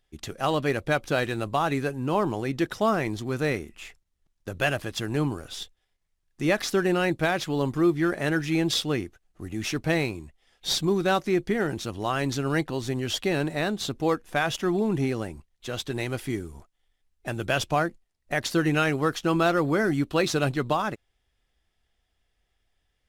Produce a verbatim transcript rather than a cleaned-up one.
to elevate a peptide in the body that normally declines with age. The benefits are numerous. The X thirty-nine patch will improve your energy and sleep, reduce your pain, smooth out the appearance of lines and wrinkles in your skin, and support faster wound healing, just to name a few. And the best part? X thirty-nine works no matter where you place it on your body.